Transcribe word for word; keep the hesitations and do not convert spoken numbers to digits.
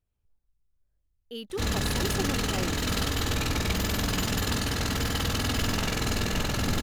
এইটো সঁচাই চমৎকাৰী!